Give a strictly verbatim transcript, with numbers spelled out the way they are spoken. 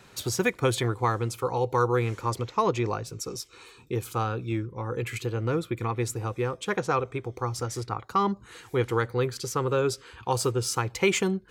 specific posting requirements for all barbering and cosmetology licenses. If uh, you are interested in those, we can obviously help you out. Check us out at people processes dot com. We have direct links to some of those. Also, the citation